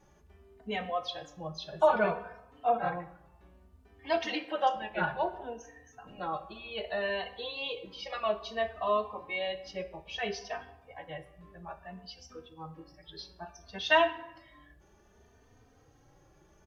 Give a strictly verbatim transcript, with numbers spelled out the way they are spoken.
Nie, młodsza jest, młodsza jest. O rok. O rok. No, czyli w podobnym wieku. No i, yy, i dzisiaj mamy odcinek o kobiecie po przejściach. Ania jest tym tematem i się zgodziłam być, także się bardzo cieszę.